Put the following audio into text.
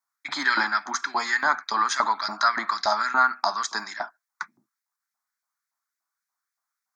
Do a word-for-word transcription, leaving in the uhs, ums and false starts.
Kirolen apustu gehienak Tolosako Kantabriko tabernan adosten dira.